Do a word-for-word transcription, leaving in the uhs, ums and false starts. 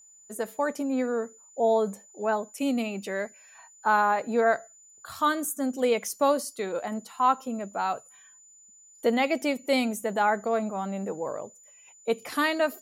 as a fourteen-year-old, well, teenager, uh, you're constantly exposed to and talking about the negative things that are going on in the world. It kind of